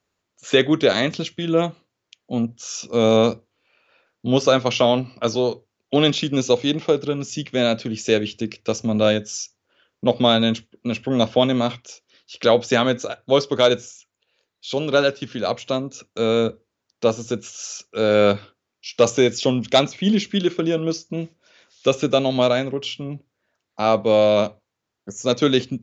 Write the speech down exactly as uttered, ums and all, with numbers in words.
sehr gute Einzelspieler und, äh, muss einfach schauen. Also, unentschieden ist auf jeden Fall drin. Sieg wäre natürlich sehr wichtig, dass man da jetzt noch mal einen Sp 'nen Sprung nach vorne macht. Ich glaube, sie haben jetzt Wolfsburg hat jetzt schon relativ viel Abstand, äh, dass es jetzt äh, dass sie jetzt schon ganz viele Spiele verlieren müssten, dass sie dann noch mal reinrutschen. Aber es ist natürlich